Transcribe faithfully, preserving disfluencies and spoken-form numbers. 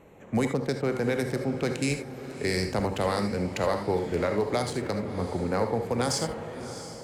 Muy contento de tener este punto aquí. Eh, estamos trabajando en un trabajo de largo plazo y mancomunado con FONASA